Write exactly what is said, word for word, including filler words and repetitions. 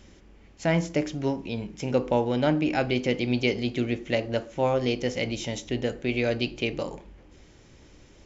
Science textbooks in Singapore will not be updated immediately to reflect the four latest additions to the periodic table